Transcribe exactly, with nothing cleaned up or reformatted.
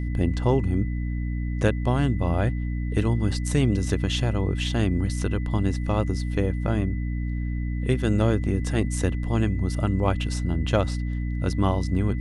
Pain told him that by and by it almost seemed as if a shadow of shame rested upon his father's fair fame. Even though the attaint set upon him was unrighteous and unjust, as Miles knew it